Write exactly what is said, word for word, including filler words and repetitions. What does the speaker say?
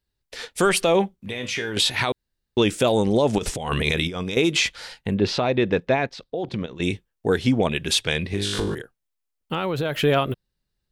First, though, Dan shares how he fell in love with farming at a young age and decided that that's ultimately where he wanted to spend his career. I was actually out in